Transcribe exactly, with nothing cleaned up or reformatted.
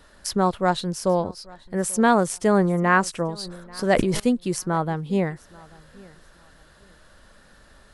smelt Russian souls, and the smell is still in your nostrils, so that you think you smell them here.